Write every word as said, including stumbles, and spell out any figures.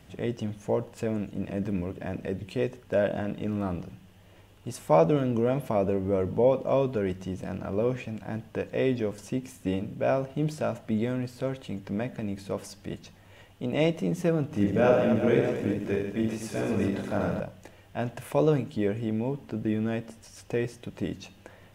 eighteen forty-seven in Edinburgh and educated there and in London. His father and grandfather were both authorities and Aloysian. At the age of sixteen, Bell himself began researching the mechanics of speech. In eighteen seventy, Bell emigrated with, the, with his family to Canada, and the following year he moved to the United States to teach.